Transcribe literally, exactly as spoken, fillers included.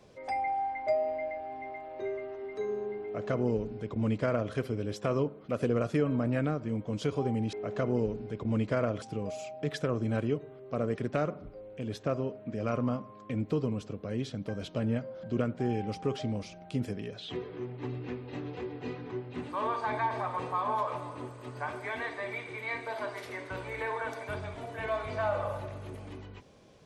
Acabo de comunicar al jefe del Estado la celebración mañana de un Consejo de Ministros. Acabo de comunicar al ministro extraordinario para decretar el estado de alarma en todo nuestro país, en toda España, durante los próximos quince días. Todos a casa, por favor. Sanciones de mil quinientos a seiscientos mil euros si no se cumple lo avisado.